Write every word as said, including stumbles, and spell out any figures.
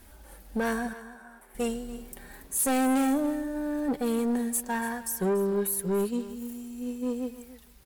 My feet singing in this life so sweet.